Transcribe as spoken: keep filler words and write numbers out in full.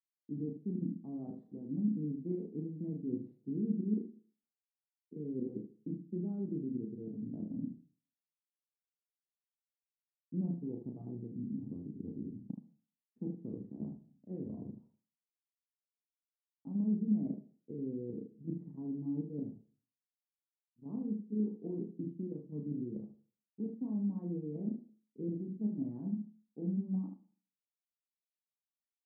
üretim araçlarının iyice eline geçtiği bir e, iktidar gibi görüyorum ben onu. Nasıl o kadar zengin olabiliyor bir insan? Çok çalışarak. Eyvallah. Ama yine e, bir sermaye var ki o işi yapabiliyor. Bu sermayeye erişemeyen, onunla